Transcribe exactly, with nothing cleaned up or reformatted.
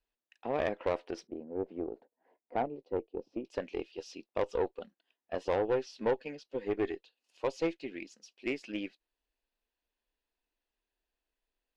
Our aircraft is being reviewed. Kindly take your seats and leave your seatbelts open. As always, smoking is prohibited. For safety reasons, please leave